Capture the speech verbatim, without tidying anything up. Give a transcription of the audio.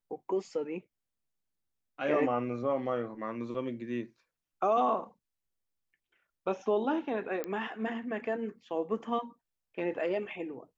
والقصة دي ايوه كانت. مع النظام، ايوه مع النظام الجديد. اه بس والله كانت أي... مه- مهما كانت صعوبتها كانت ايام حلوة.